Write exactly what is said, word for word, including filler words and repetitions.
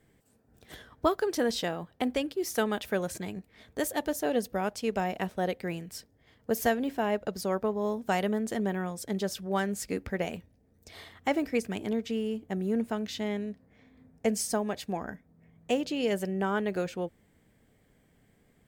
Welcome to the show, and thank you so much for listening. This episode is brought to you by Athletic Greens, with seventy-five absorbable vitamins and minerals in just one scoop per day. I've increased my energy, immune function, and so much more. A G is a non-negotiable.